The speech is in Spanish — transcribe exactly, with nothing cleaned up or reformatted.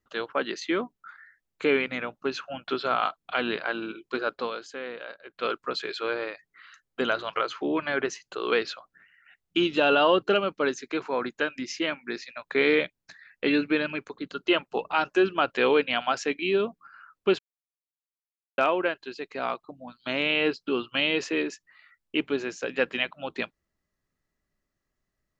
Mateo falleció, que vinieron pues juntos a, al, al, pues a todo ese, a todo el proceso de, de las honras fúnebres y todo eso. Y ya la otra me parece que fue ahorita en diciembre, sino que ellos vienen muy poquito tiempo. Antes Mateo venía más seguido, pues Laura, entonces se quedaba como un mes, dos meses, y pues esta, ya tenía como tiempo